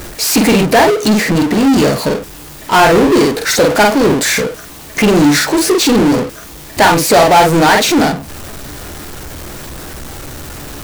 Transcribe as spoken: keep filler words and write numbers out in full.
Секретарь их не приехал, орудует, чтоб как лучше. Книжку сочинил, там все обозначено.